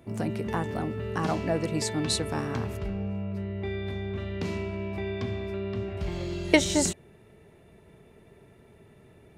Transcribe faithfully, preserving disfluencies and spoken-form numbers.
I think I don't, I don't know that he's going to survive. It's just